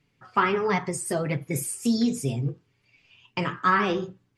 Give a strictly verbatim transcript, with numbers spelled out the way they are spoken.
final episode of the season, and I